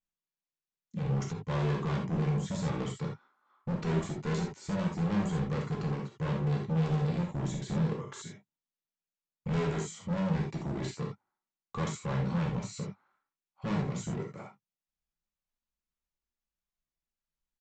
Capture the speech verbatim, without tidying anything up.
En muista paljonkaan puhunut sisällöstä, mutta yksittäiset sanat ja lauseenpätkät ovat palveluneet mieleeni ikuisiksi neuroksi. Löydös magneettikuvista, kasvain aivassa, aivasyöpä.